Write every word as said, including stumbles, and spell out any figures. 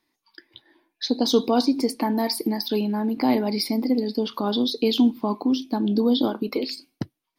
Sota supòsits estàndards en astrodinàmica, el baricentre dels dos cossos és un focus d'ambdues òrbites.